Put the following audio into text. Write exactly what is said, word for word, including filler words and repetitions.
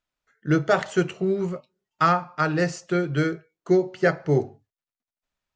Le parc se trouve à à l'est de Copiapó.